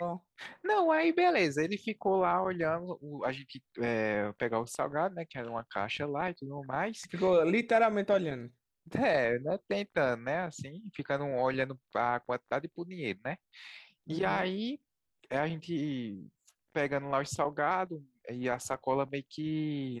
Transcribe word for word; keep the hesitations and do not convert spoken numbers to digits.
Não, aí beleza, ele ficou lá olhando, o- a gente é, pegar o salgado, né, que era uma caixa lá e tudo mais. Ficou literalmente olhando. É, né, tentando, né, assim, ficando olhando a quantidade por dinheiro, né? E Uhum. aí a gente pegando lá os salgados e a sacola meio que